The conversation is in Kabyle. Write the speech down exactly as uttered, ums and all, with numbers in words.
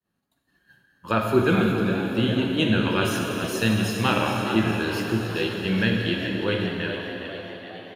Ɣef udem n tmetti i nebɣa s tqissan-is merra i bda-s tutlayt timagit n wayen-nniḍen.